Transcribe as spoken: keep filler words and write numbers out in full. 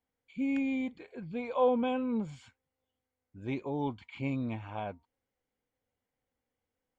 Heed the omens, the old king had